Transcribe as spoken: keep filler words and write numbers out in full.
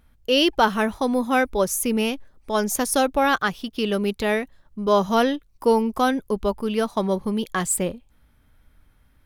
এই পাহাৰসমূহৰ পশ্চিমে পঞ্চাছৰ পৰা আশী কিলোমিটাৰ বহল কোংকণ উপকূলীয় সমভূমি আছে।